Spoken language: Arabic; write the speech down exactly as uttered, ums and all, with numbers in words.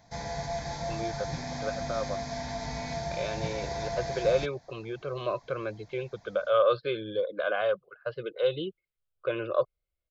الكمبيوتر كنت بحبها برضه. يعني الحاسب الآلي والكمبيوتر هما أكتر مادتين كنت بقى، قصدي ال- الألعاب والحاسب الآلي كانوا